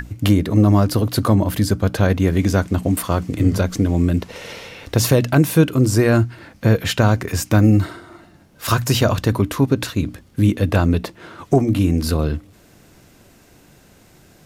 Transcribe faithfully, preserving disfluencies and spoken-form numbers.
geht, um nochmal zurückzukommen auf diese Partei, die ja wie gesagt nach Umfragen in Sachsen im Moment das Feld anführt und sehr äh, stark ist, dann fragt sich ja auch der Kulturbetrieb, wie er damit umgehen soll.